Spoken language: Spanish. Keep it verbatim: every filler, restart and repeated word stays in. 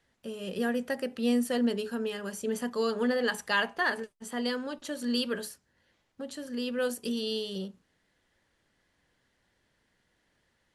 Eh, y ahorita que pienso, él me dijo a mí algo así, me sacó en una de las cartas, le salían muchos libros, muchos libros y